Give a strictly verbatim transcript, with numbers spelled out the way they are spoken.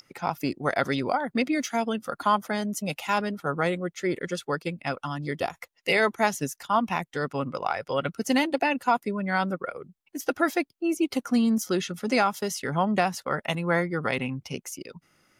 coffee wherever you are. Maybe you're traveling for a conference, in a cabin for a writing retreat, or just working out on your deck. The AeroPress is compact, durable, and reliable, and it puts an end to bad coffee when you're on the road. It's the perfect, easy-to-clean solution for the office, your home desk, or anywhere your writing takes you.